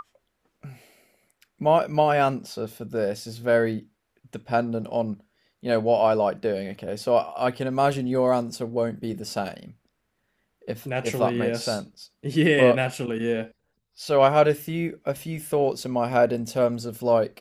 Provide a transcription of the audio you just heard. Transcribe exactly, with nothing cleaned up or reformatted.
my my answer for this is very dependent on, you know, what I like doing. Okay, so I, I can imagine your answer won't be the same. If, naturally, if that makes yes. sense. Yeah, but, naturally, yeah. So I had a few a few thoughts in my head in terms of like